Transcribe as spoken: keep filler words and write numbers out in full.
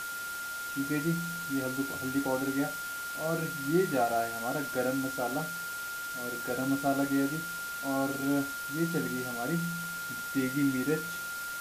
ठीक है जी, ये हल्दी हल्दी पाउडर गया और ये जा रहा है हमारा गरम मसाला, और गरम मसाला गया जी, और ये चल गई हमारी देगी मिर्च,